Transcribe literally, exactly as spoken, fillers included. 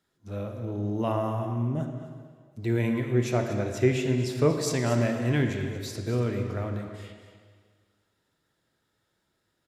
The Lam, doing root chakra meditations, focusing on that energy of stability and grounding.